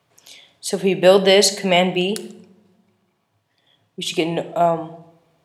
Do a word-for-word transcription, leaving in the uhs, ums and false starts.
So if we build this, Command B, we should get um,